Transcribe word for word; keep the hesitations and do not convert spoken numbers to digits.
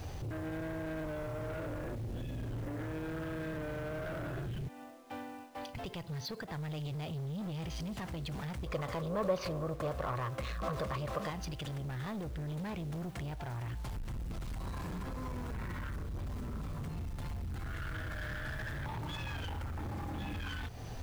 Tiket masuk ke Taman Legenda ini di hari Senin sampai Jumat dikenakan lima belas ribu rupiah per orang. Untuk akhir pekan sedikit lebih mahal, dua puluh lima ribu rupiah per orang.